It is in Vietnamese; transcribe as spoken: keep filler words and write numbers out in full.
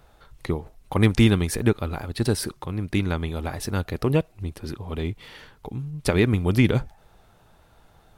kiểu có niềm tin là mình sẽ được ở lại, và chứ thật sự có niềm tin là mình ở lại sẽ là cái tốt nhất. Mình thật sự hồi đấy cũng chả biết mình muốn gì nữa.